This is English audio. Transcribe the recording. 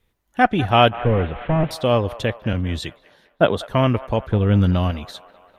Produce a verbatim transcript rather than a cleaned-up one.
Happy hardcore is a fine style of techno music that was kind of popular in the nineties.